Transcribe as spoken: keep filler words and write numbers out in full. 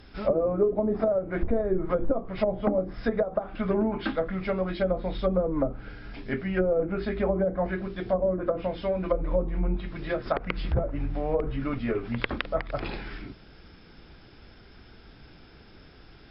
Euh, L'autre message de Kev, top chanson Sega Back to the Roots, la culture mauricienne à son summum. Et puis euh, je sais qu'il revient quand j'écoute les paroles de ta chanson, de Van Grand du monde qui peut dire sa pichika in boa di lo di Elvis.